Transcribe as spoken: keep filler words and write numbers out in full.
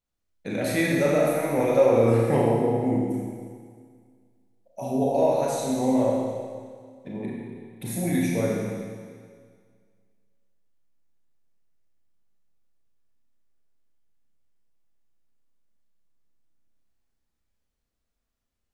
الاخير ده بقى فاهم، ولا ده ولا ده هو موجود. هو اه حاسس ان هو يعني طفولي شويه.